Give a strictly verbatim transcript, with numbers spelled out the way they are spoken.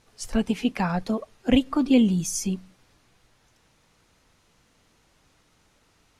Stratificato, ricco di ellissi.